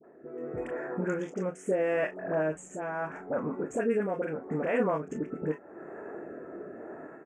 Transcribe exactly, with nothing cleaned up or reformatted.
Družit ćemo se uh, sa... Um, sad idemo obrnutim redom, ovo će biti pred